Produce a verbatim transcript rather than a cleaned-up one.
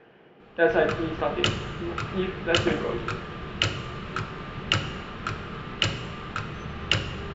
That's why we started. If let's say